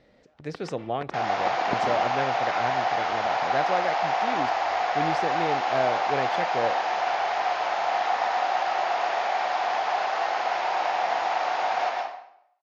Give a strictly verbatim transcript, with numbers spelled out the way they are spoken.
This was a long time ago, and so I've never forgot I haven't forgotten about that. That's why I got confused when you sent me an uh, when I checked it.